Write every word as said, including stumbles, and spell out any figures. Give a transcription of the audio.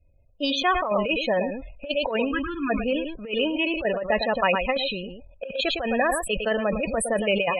Isha foundation हे कोइंबतूर मधील वेलिंगिरी पर्वताच्या पायथ्याशी एकशे पन्नास एकर मध्ये पसरलेले आहे।